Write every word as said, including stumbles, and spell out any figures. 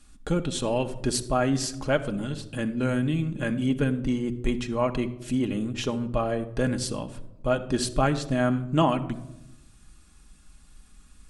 Kutuzov despises cleverness and learning and even the patriotic feeling shown by Denisov, but despises them not because